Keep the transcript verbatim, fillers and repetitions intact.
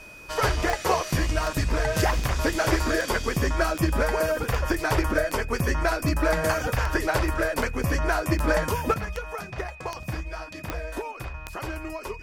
Get up, signal the plane. Yeah. Signal the plane, make we signal the plane. Signal the plane, make we signal the plane. Signal the plane, make we signal the plane. Now make your friend get up, signal the plane. Cool. From you know you